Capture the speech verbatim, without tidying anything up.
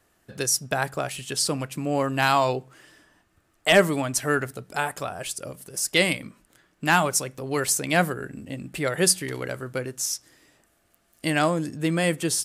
This backlash is just so much more. Now everyone's heard of the backlash of this game. Now it's like the worst thing ever in, in P R history or whatever, but it's, you know, they may have just